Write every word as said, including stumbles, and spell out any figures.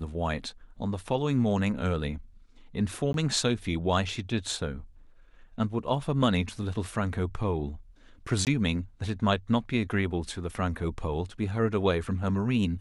of white on the following morning early, informing Sophie why she did so, and would offer money to the little Franco-Pole, presuming that it might not be agreeable to the Franco-Pole to be hurried away from her marine